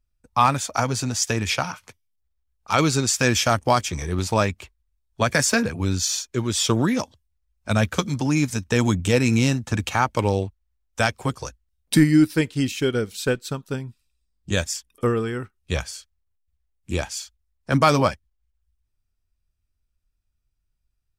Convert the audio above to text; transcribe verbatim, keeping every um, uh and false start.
honestly, I was in a state of shock. I was in a state of shock watching it. It was like, like I said, it was, it was surreal. And I couldn't believe that they were getting into the Capitol that quickly. Do you think he should have said something? Yes. Earlier? Yes. Yes. And by the way,